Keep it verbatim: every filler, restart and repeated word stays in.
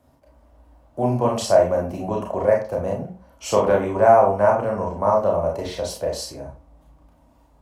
Un bonsai mantingut correctament sobreviurà a un arbre normal de la mateixa espècie.